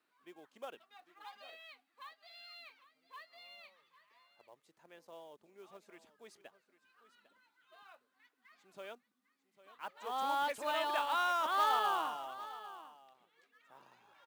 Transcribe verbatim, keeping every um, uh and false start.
그리고 김아름. 자, 멈칫하면서 동료 선수를 찾고 있습니다. 심서연. 심서연. 앞쪽 아, 좋은 패스가 나옵니다. 아! 아! 자,